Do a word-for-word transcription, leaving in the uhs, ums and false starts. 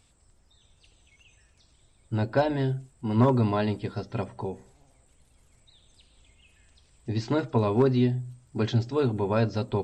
На Каме много маленьких островков. Весной в половодье большинство их бывает затоплено.